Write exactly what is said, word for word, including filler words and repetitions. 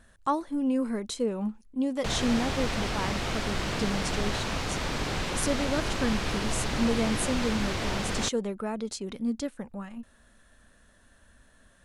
All who knew her, too, knew that she never could abide public demonstrations, so they left her in peace and began sending her fans to show their gratitude in a different way.